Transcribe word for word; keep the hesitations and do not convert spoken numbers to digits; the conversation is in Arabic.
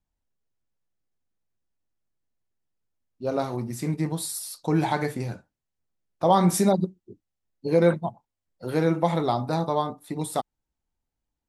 يا لهوي، دي سين دي بص كل حاجه فيها. طبعا سينا غير البحر، غير البحر اللي عندها طبعا في بص.